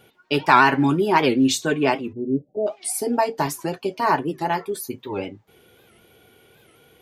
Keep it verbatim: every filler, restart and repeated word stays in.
eta harmoniaren historiari buruzko zenbait azterketa argitaratu zituen.